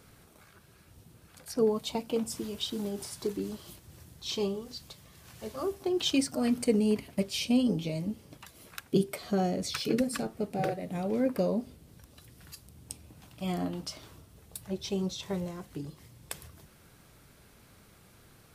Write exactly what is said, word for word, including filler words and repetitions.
So we'll check and see if she needs to be changed. I don't think she's going to need a changing because she was up about an hour ago and I changed her nappy.